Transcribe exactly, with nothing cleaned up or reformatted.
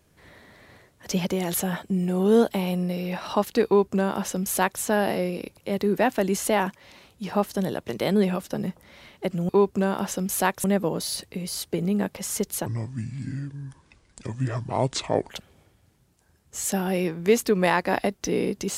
Og det her, det er altså noget af en øh, hofteåbner, og som sagt, så øh, er det jo i hvert fald især i hofterne, eller blandt andet i hofterne, at nogle åbner, og som sagt, nogle af vores øh, spændinger kan sætte sig. Når vi, øh, når vi har meget travlt. Så øh, hvis du mærker, at øh, det